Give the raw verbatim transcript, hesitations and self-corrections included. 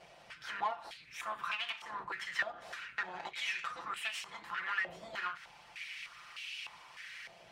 qui, moi, font vraiment partie de mon quotidien et qui, je trouve, me facilitent vraiment la vie.